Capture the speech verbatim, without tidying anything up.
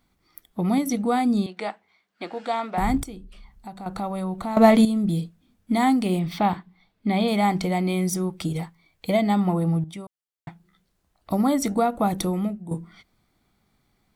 Omwezi gwanyiiga ne gugamba nti ako akaweewo kaabalimbye, nange nfa naye era ntera ne nzuukira, era nammwe we mujja okufa. Omwezi gwakwata omuggo